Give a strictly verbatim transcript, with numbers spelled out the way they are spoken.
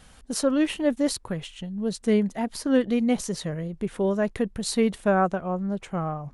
The solution of this question was deemed absolutely necessary before they could proceed farther on the trial.